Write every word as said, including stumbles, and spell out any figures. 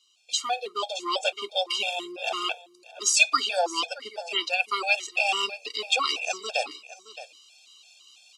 trying to build a world that people can, um, a superhero world that people can identify with and enjoy and live in.